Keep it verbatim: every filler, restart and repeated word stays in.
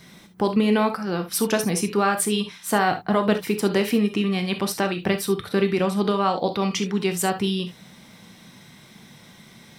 podmienok v súčasnej situácii sa Robert Fico definitívne nepostaví pred súd, ktorý by rozhodoval o tom, či bude vzatý